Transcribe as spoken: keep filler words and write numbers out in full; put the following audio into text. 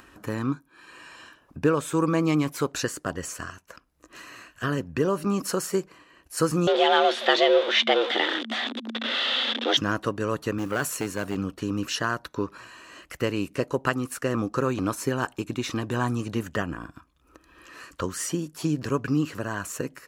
Bylo Surmeně něco přes padesát. Ale bylo v ní cosi, co z ní dělalo stařenu už tenkrát. Možná to bylo těmi vlasy zavinutými v šátku, který ke kopanickému kroji nosila, i když nebyla nikdy vdaná. Tou sítí drobných vrásek,